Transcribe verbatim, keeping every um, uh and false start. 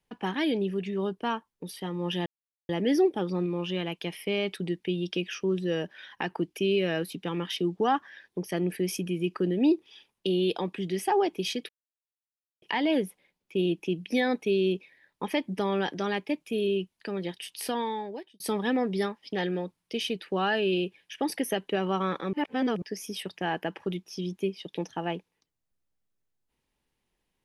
Pareil, au niveau du repas, on se fait à manger à la maison, pas besoin de manger à la cafette ou de payer quelque chose euh, à côté euh, au supermarché ou quoi. Donc ça nous fait aussi des économies. Et en plus de ça, ouais, t'es chez toi, t'es à l'aise, t'es, t'es bien, t'es... En fait, dans la, dans la tête, t'es... Comment dire, tu te sens... Ouais, tu te sens vraiment bien, finalement. T'es chez toi et je pense que ça peut avoir un, un impact aussi sur ta, ta productivité, sur ton travail.